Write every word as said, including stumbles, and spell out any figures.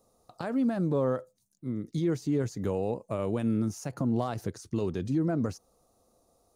I remember um, years, years ago uh, when Second Life exploded. Do you remember?